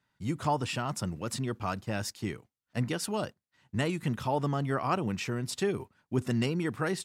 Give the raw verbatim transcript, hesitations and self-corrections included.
You call the shots on what's in your podcast queue. And guess what? Now you can call them on your auto insurance too with the Name Your Price